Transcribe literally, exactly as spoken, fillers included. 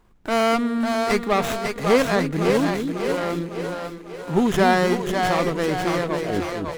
Um, ik was ik heel erg benieuwd um, hoe zij zouden reageren op